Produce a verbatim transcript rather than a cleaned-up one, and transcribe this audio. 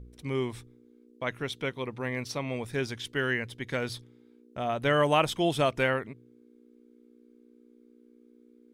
move by Chris Pickle to bring in someone with his experience, because uh, there are a lot of schools out there